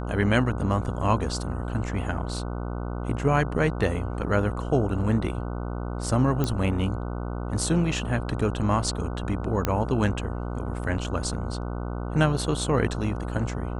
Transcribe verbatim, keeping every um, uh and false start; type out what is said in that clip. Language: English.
I remembered the month of August in our country house. A dry, bright day, but rather cold and windy. Summer was waning, and soon we should have to go to Moscow to be bored all the winter over French lessons, and I was so sorry to leave the country.